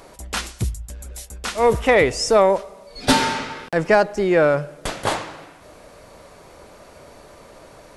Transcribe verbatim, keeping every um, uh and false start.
Okay, so I've got the uh,